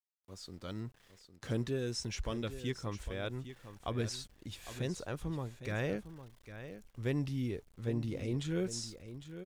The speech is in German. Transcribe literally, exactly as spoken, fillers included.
Und dann könnte es ein spannender Vierkampf werden. Aber es, ich fände es einfach mal geil, wenn die, wenn die Angels